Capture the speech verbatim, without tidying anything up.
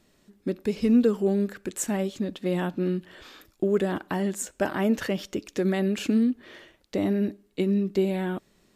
mit Behinderung bezeichnet werden oder als beeinträchtigte Menschen, denn in der